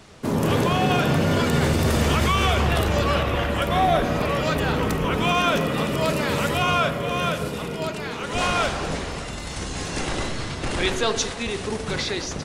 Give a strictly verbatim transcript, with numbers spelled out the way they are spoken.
Прицел четыре, трубка шесть.